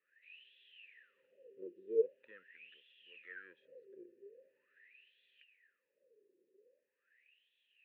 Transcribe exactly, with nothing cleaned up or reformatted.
Обзор кемпингов Благовещенская.